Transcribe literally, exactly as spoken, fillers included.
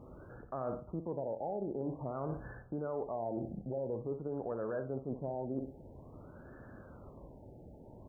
uh, people that are already in town, you know, um, whether they're visiting or they're residents in town, we